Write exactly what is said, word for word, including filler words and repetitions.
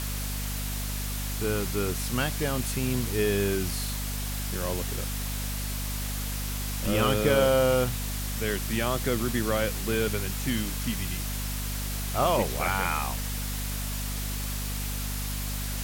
The the SmackDown team is here. I'll look it up. Bianca. Uh, there's Bianca, Ruby Riott, Liv, and then two T B D. Oh wow.